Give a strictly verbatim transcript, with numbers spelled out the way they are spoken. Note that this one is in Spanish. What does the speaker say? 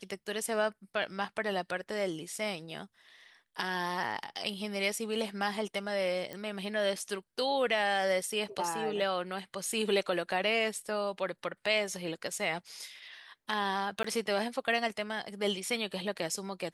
arquitectura se va pa- más para la parte del diseño. Ah, ingeniería civil es más el tema de, me imagino, de estructura, de si es posible Claro. o no es posible colocar esto por, por pesos y lo que sea. Ah, pero si te vas a enfocar en el tema del diseño, que es lo que asumo que a